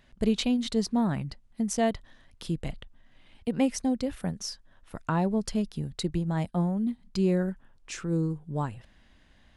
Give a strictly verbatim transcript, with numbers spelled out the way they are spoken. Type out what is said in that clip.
But he changed his mind and said, "Keep it. It makes no difference, for I will take you to be my own dear, true wife."